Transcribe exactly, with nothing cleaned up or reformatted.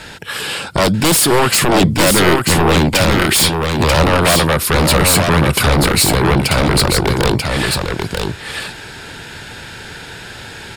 Uh, this works for me better than one-timers. You know, I know a lot of our friends are super into timers and they're one-timers on everything.